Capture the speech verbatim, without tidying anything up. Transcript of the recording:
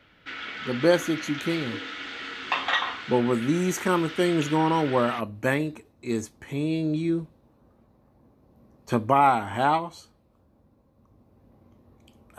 the best that you can. But with these kind of things going on where a bank is paying you to buy a house,